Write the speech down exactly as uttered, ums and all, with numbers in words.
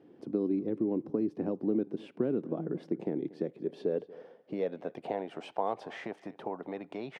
its ability everyone plays to help limit the spread of the virus, the county executive said. He added that the county's response has shifted toward a mitigation